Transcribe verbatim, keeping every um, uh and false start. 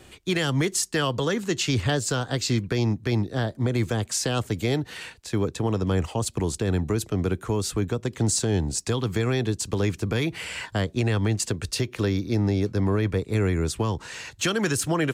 in our midst. Now, I believe that she has uh, actually been been uh, Medivac South again to uh, to one of the main hospitals down in Brisbane. But, of course, we've got the concerns. Delta variant, it's believed to be, uh, in our midst, and particularly in the, the Mareeba area as well. Joining me this morning to